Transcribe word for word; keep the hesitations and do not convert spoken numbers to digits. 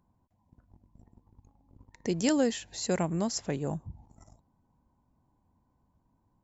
ты делаешь все равно свое